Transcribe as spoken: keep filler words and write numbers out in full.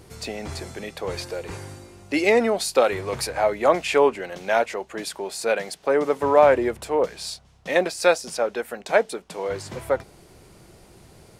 Teen Timpani Toy Study. The annual study looks at how young children in natural preschool settings play with a variety of toys, and assesses how different types of toys affect